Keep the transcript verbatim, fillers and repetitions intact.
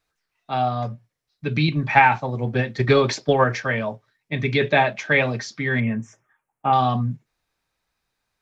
uh, the beaten path a little bit, to go explore a trail and to get that trail experience. Um,